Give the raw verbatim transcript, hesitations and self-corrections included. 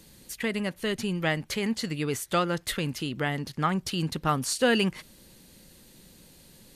It's trading at thirteen rand ten to the U S dollar, twenty rand nineteen to pound sterling.